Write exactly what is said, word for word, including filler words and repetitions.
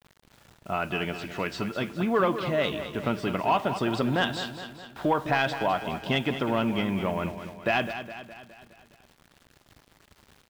uh, did against Detroit. So like we were okay defensively, but offensively it was a mess. Poor pass blocking, can't get the run game going. Bad.